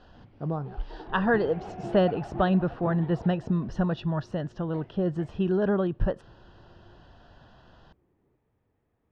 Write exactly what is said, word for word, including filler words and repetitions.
Come on now. I heard it said, explained before, and this makes so much more sense to little kids, is he literally puts